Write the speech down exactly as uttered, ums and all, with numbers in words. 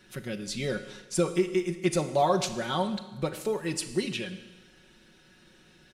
Africa this year. So it, it, it's a large round, but for its region,